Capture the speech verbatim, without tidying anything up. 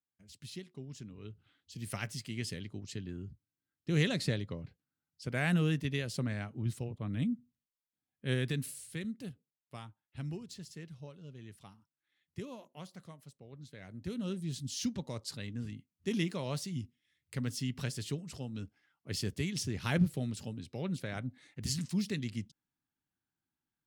specielt gode til noget, så de faktisk ikke er særlig gode til at lede. Det er jo heller ikke særlig godt. Så der er noget i det der, som er udfordrende, ikke? Øh, den femte var, have mod til at sætte holdet og vælge fra. Det var os, der kom fra sportens verden. Det var noget, vi er sådan super godt trænet i. Det ligger også i, kan man sige, præstationsrummet, og i særdeleshed i high-performance-rummet i sportens verden, at det er sådan fuldstændig